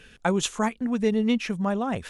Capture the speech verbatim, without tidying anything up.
I was frightened within an inch of my life.